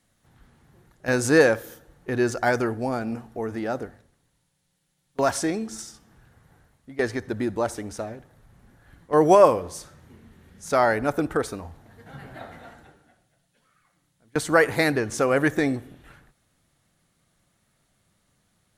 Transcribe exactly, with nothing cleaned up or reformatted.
as if it is either one or the other. Blessings, you guys get to be the blessing side. Or woes. Sorry, nothing personal. I'm just right-handed, so everything